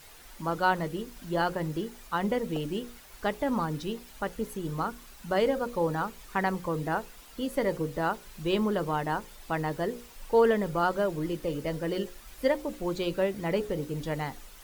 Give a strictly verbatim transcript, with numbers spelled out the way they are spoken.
మగానది, యాగండి, అండర్వేది, కట్టమాంజి, పట్టిసీమ, భైరవకోన, హణంకొండ, கீசரகுட்டா, வேமுலவாடா, பனகல், கோலனுபாக உள்ளிட்ட இடங்களில் சிறப்பு பூஜைகள் நடைபெறுகின்றன.